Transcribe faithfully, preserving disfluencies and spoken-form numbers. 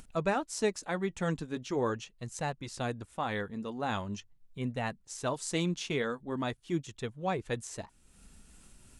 About six, I returned to the George and sat beside the fire in the lounge in that self-same chair where my fugitive wife had sat.